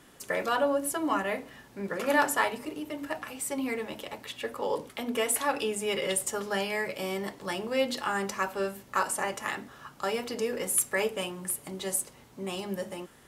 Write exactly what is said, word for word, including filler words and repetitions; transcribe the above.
spray bottle with some water and bring it outside. You could even put ice in here to make it extra cold. And guess how easy it is to layer in language on top of outside time. All you have to do is spray things and just name the thing.